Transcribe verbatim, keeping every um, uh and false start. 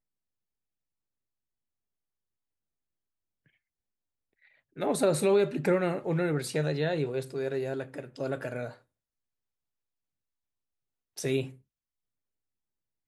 No, o sea, solo voy a aplicar una, una universidad allá y voy a estudiar allá la, car- toda la carrera. Sí,